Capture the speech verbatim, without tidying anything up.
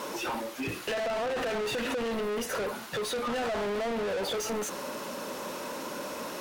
La parole est à Monsieur le Premier ministre, pour soutenir l'amendement numéro soixante-six.